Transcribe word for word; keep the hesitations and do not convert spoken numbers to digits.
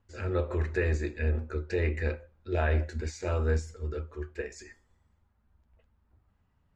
Anno Cortesi and Kotteika lie to the southeast of the Cortesi.